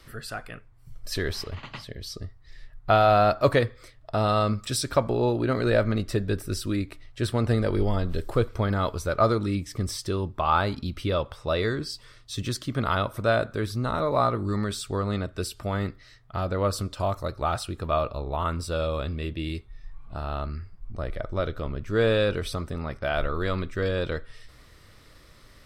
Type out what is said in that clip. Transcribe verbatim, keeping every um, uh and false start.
for a second. Seriously, seriously. Uh, okay, um, just a couple. We don't really have many tidbits this week. Just one thing that we wanted to quick point out was that other leagues can still buy E P L players, so just keep an eye out for that. There's not a lot of rumors swirling at this point. Uh, there was some talk like last week about Alonso and maybe um, like Atletico Madrid or something like that, or Real Madrid, or